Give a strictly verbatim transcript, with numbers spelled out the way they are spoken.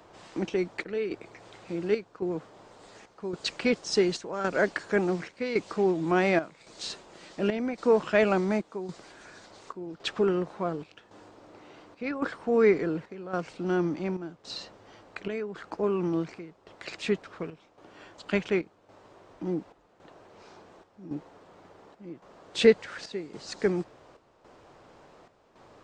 Mlikli, hiliku, kutskitsis warakkanulki ku mayarts. Elimiku khailamiku kutkulwald. Hiul huil hilalnam imats. Kleul kulmulkit klchitkul. Skili chitsi skim